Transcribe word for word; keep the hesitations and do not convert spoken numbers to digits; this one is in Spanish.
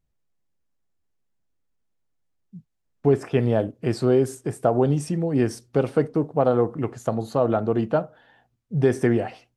Pues genial, eso es, está buenísimo y es perfecto para lo, lo que estamos hablando ahorita de este viaje.